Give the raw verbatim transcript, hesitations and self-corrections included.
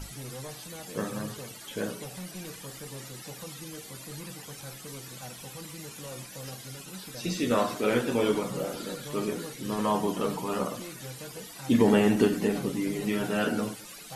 প্রবাসনাতে কখন দিনে করতে বলতে কখন দিনে করতে দিনে কখন থাকতে বলতে আর কখন দিনে con la prima crescita. Sì, sì, no, sicuramente voglio guardarla, solo che non ho avuto ancora il momento, il tempo di, di vederlo.